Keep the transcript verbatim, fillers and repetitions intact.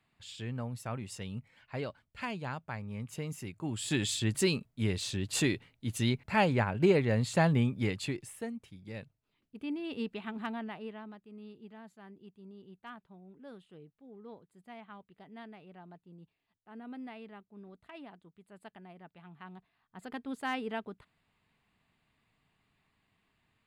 食农小旅行，还有泰雅百年迁徙故事实境也实趣，以及泰雅猎人山林野趣森体验。Itini i pihanghanga na ira matini irasan itini i Datong 热水部落只在好比那那 ira matini tanaman na ira kuno Taya tu pizza sa na ira pihanghanga asaka tu sa ira ku